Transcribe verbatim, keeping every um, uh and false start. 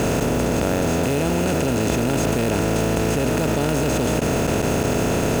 Era una transición áspera, ser capaz de sostener